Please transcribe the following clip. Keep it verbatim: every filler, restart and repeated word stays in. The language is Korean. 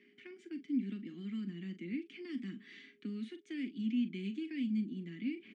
프랑스 같은 유럽 여러 나라들, 캐나다, 또 숫자 일이 네 개가 있는 이 날을